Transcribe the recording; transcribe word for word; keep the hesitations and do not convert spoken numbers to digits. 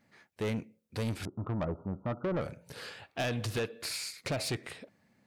then the information is not relevant. And that classic